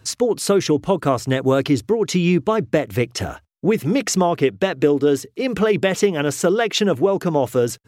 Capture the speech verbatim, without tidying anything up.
Sports Social Podcast Network is brought to you by BetVictor. With mixed market bet builders, in-play betting and a selection of welcome offers,